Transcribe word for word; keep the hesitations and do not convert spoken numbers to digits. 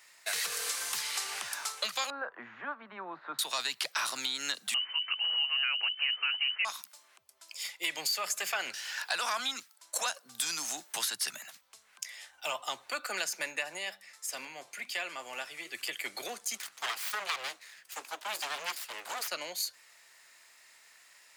On parle jeux vidéo ce soir avec Armin du... Et bonsoir Stéphane. Alors Armin, quoi de nouveau pour cette semaine ? Alors un peu comme la semaine dernière, c'est un moment plus calme avant l'arrivée de quelques gros titres pour la fin de l'année. Je vous propose de revenir sur une grosse annonce.